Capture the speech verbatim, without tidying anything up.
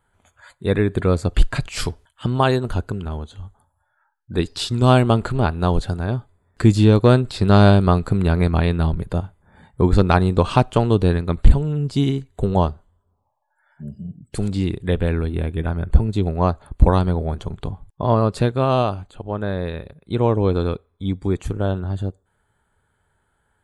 예를 들어서 피카츄 한 마리는 가끔 나오죠. 근데 진화할 만큼은 안 나오잖아요. 그 지역은 진화할 만큼 양이 많이 나옵니다. 여기서 난이도 하 정도 되는 건 평지공원, 둥지 레벨로 이야기를 하면 평지공원, 보라매 공원 정도. 어 제가 저번에 일월호에서 이 부에 출연하셨